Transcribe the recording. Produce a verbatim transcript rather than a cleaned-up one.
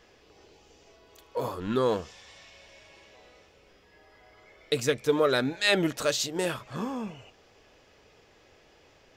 Oh non. Exactement la même ultra chimère. Oh.